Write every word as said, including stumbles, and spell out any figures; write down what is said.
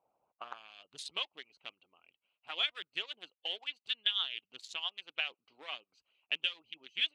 uh, the Smoke Rings come to mind. However, Dylan has always denied the song is about drugs, and though he was using